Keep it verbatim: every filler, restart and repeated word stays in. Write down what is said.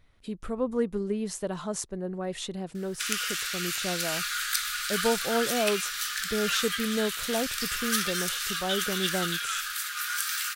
He probably believes that a husband and wife should have no secrets from each other. Above all else, there should be no cloud between them as to bygone events.